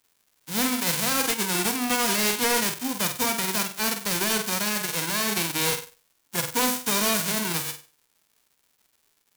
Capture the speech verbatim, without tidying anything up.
yimɓe heewɓe ina ngummo leyɗele tubakoɓe ngam arde weltorade e nangue ngue ɓe postoro hen